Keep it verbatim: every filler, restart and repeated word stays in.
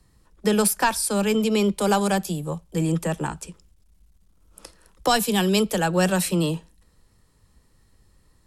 dello scarso rendimento lavorativo degli internati. Poi finalmente la guerra finì